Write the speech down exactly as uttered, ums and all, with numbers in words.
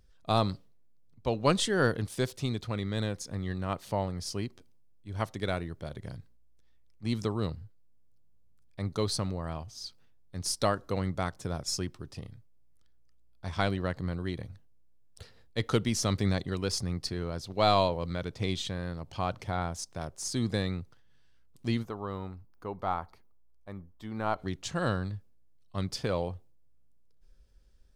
Um, but once you're in fifteen to twenty minutes and you're not falling asleep, you have to get out of your bed again. Leave the room and go somewhere else and start going back to that sleep routine. I highly recommend reading. It could be something that you're listening to as well, a meditation, a podcast that's soothing. Leave the room, go back, and do not return until